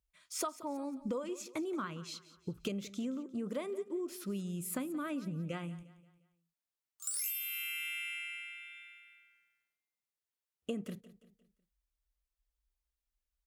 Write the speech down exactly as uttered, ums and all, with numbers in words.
Só com dois animais, o pequeno esquilo e o grande urso, e sem mais ninguém. Entre...